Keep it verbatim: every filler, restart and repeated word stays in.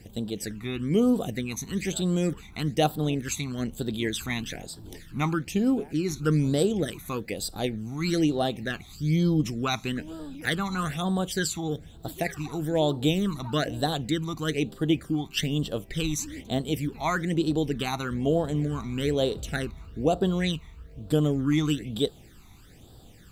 I think it's a good move. I think it's an interesting move, and definitely an interesting one for the Gears franchise. Number two is the melee focus. I really like that huge weapon. I don't know how much this will affect the overall game, but that did look like a pretty cool change of pace, and if you are going to be able to gather more and more melee type weaponry, gonna really get